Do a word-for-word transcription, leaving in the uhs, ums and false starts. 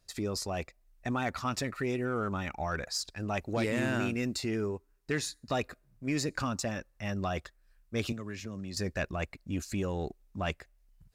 feels like, am I a content creator or am I an artist? And like what yeah. you lean into, there's like music content and like making original music that like you feel like